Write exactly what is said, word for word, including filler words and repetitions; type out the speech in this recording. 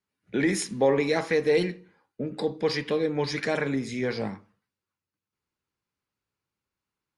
Liszt volia fer d'ell un compositor de música religiosa.